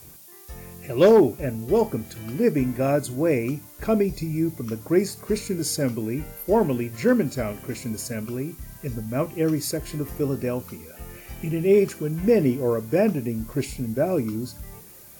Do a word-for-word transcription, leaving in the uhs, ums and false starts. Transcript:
Hello and welcome to Living God's Way, coming to you from the Grace Christian Assembly, formerly Germantown Christian Assembly, in the Mount Airy section of Philadelphia. In an age when many are abandoning Christian values,